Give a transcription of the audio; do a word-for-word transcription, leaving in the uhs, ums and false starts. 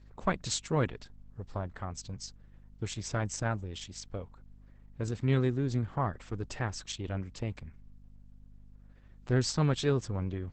"Quite destroyed it," replied Constance, though she sighed sadly as she spoke, as if nearly losing heart for the task she had undertaken. "There is so much ill to undo.